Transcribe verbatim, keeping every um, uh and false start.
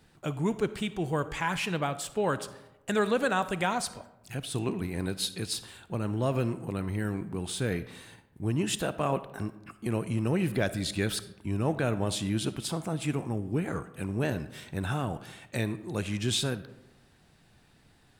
a group of people who are passionate about sports, and they're living out the gospel. Absolutely. And it's it's what I'm loving, what I'm hearing Will say. When you step out and, you know, you know you've got these gifts, you know God wants to use it, but sometimes you don't know where and when and how. And like you just said,